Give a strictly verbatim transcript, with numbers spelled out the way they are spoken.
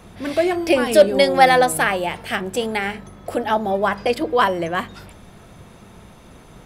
มันก็ยังถึงจุดหนึ่งเวลาเราใส่อ่ะถามจริงนะคุณเอามาวัดได้ทุกวันเลยปะ